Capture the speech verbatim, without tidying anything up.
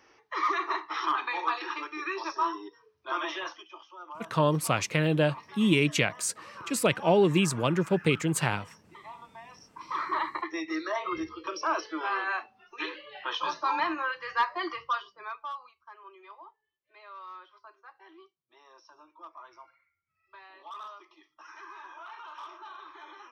com slash Canada E H X, just like all of these wonderful patrons have.